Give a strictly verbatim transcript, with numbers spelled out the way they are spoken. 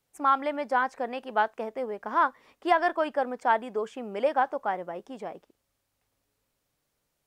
इस मामले में जांच करने की बात कहते हुए कहा कि अगर कोई कर्मचारी दोषी मिलेगा तो कार्रवाई की जाएगी।